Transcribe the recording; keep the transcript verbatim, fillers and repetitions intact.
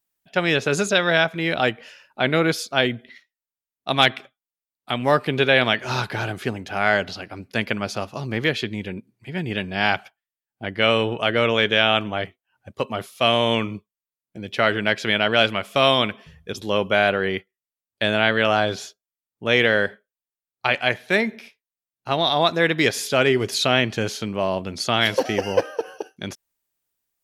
tell me this, has this ever happened to you? Like, I notice I, I'm like, I'm working today. I'm like, oh God, I'm feeling tired. It's like, I'm thinking to myself, oh, maybe I should need a, maybe I need a nap. I go, I go to lay down. My, I put my phone in the charger next to me, and I realize my phone is low battery. And then I realize later, I, I think I want, I want there to be a study with scientists involved and science people.